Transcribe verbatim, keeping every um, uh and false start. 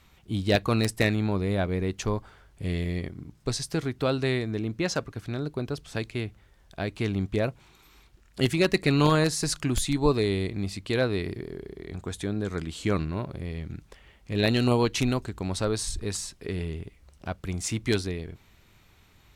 y ya con este ánimo de haber hecho eh, pues este ritual de, de limpieza, porque al final de cuentas pues hay que, hay que limpiar. Y fíjate que no es exclusivo de, ni siquiera de, en cuestión de religión, ¿no? Eh, el Año Nuevo Chino, que como sabes es eh, a principios de,